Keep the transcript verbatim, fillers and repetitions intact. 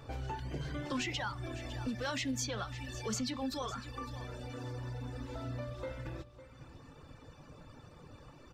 董事长，你不要生气了，我先去工作了。